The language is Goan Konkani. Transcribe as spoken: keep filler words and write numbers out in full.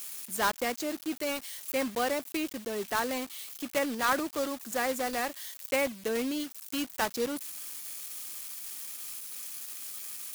जात्याचेर कितें तें बरें पीठ दळटालें की तें लाडू करूंक जाय जाल्यार तें दळणी ती ताचेरूच